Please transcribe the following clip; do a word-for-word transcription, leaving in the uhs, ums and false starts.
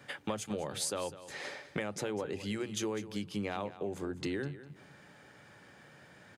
much more. So, man, I'll tell you what, if you enjoy geeking out over deer,